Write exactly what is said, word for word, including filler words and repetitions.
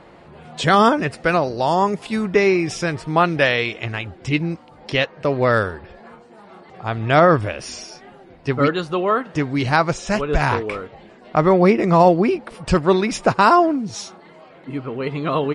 John, it's been a long few days since Monday, and I didn't get the word. I'm nervous. Did Bird we, is the word? Did we have a setback? What is the word? I've been waiting all week to release the hounds. You've been waiting all week?